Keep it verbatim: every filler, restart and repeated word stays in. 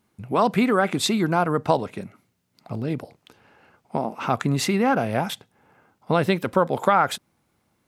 Well, Peter, I can see you're not a Republican. A label. Well, how can you see that, I asked. Well, I think the purple Crocs